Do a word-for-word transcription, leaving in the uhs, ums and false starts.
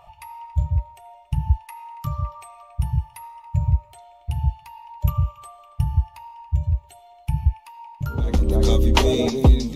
Coffee bean.